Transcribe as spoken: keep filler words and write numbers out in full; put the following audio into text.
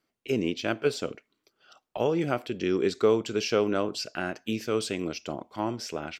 in each episode. All you have to do is go to the show notes at ethosenglish dot com slash